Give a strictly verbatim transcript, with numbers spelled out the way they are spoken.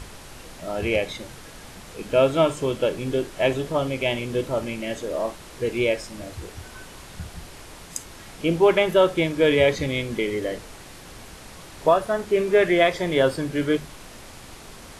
uh, reaction. It does not show the exothermic and endothermic nature of the reaction as well. Importance of chemical reaction in daily life. First one, chemical reaction helps in prevent